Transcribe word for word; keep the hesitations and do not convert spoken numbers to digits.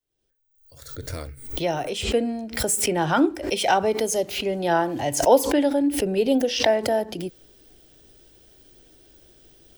auch getan? Ja, ich bin Christina Hank. Ich arbeite seit vielen Jahren als Ausbilderin für Mediengestalter, Digital